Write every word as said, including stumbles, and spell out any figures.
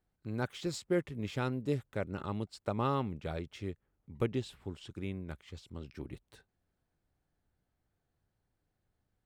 نقشَس پٮ۪ٹھ نشان دہ کرنہٕ آمٕژ تمام جایہِ چھِ بٔڑِس فُل سکرین نقشَس منٛز جوٗڑِتھ ۔